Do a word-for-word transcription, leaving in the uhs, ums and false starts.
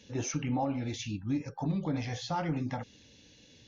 Tessuti molli residui è comunque necessario l'intervento